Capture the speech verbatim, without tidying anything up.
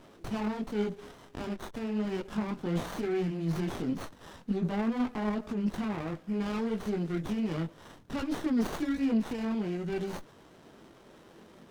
talented and extremely accomplished Syrian musicians. Lubana Al-Kuntar, who now lives in Virginia, comes from a Syrian family that is